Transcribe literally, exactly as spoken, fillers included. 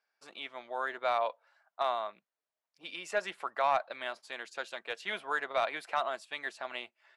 wasn't even worried about. Um, he, he says he forgot Emmanuel Sanders' touchdown catch. He was worried about. He was counting on his fingers how many